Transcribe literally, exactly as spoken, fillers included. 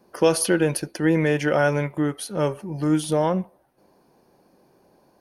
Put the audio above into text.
Clustered into three major island groups of Luzon.